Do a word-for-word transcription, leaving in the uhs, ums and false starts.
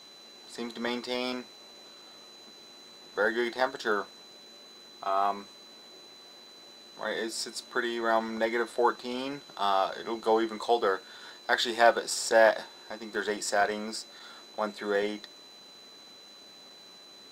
seems to maintain very good temperature. Um, right, it sits pretty around negative fourteen. Uh, it'll go even colder. I actually have it set, I think there's eight settings, one through eight.